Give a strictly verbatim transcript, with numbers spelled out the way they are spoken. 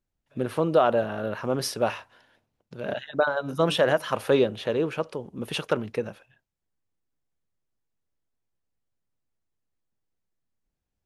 من الفندق على على حمام السباحه. بقى نظام شاليهات حرفيا، شاليه وشط، مفيش اكتر من كده.